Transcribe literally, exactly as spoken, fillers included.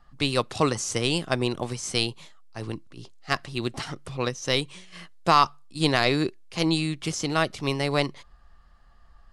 be your policy. I mean, obviously, I wouldn't be happy with that policy. But, you know, can you just enlighten me? And they went,